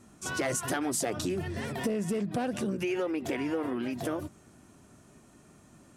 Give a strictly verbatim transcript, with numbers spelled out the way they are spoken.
Ya estamos aquí desde el Parque Hundido, mi querido Rulito.